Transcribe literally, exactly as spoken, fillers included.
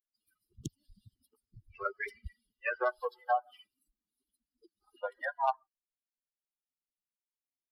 żeby nie zapominać, że nie ma